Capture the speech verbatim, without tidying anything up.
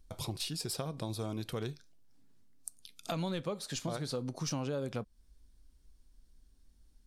apprenti, c'est ça, dans un étoilé? À mon époque, parce que je pense ouais. que ça a beaucoup changé avec la